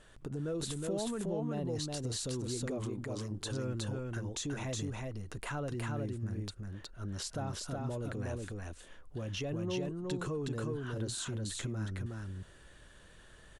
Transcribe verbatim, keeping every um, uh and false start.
But the most, but the most formidable, formidable menace to the Soviet, Soviet government was internal, internal and two-headed, and two-headed the Kaledin, Kaledin movement, movement and the staff, and the staff at Mogilev, where General, General Dukhonin had assumed, assumed command. command.